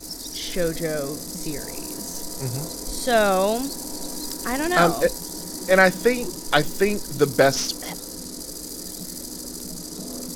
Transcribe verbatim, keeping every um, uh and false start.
shoujo series. Mm-hmm. So, I don't know. Um, and I think I think the best